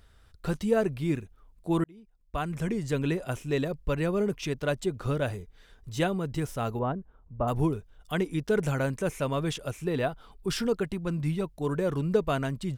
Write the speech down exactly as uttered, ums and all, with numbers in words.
खथियार गिर कोरडी पानझडी जंगले असलेल्या पर्यावरण क्षेत्राचे घर आहे, ज्यामध्ये सागवान, बाभूळ आणि इतर झाडांचा समावेश असलेल्या उष्णकटिबंधीय कोरड्या रुंद पानांची